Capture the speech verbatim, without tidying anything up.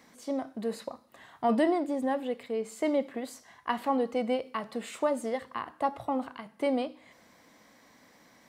estime de soi. En deux mille dix-neuf, j'ai créé S'aimer plus afin de t'aider à te choisir, à t'apprendre à t'aimer.